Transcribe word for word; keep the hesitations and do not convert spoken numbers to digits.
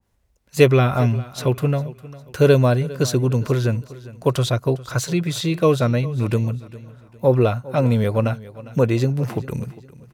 जेब्ला आं सावथुनाव धोरोमारि गोसोगुदुंफोरजों गथ'साखौ खास्रि-बिस्रि गावजानाय नुदोंमोन, अब्ला आंनि मेगना मोदैजों बुंफबदोंमोन।